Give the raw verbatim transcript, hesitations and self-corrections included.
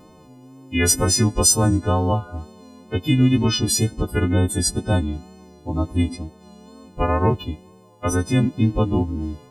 Я спросил посланника Аллаха, какие люди больше всех подвергаются испытанию. Он ответил: пророки, а затем им подобные.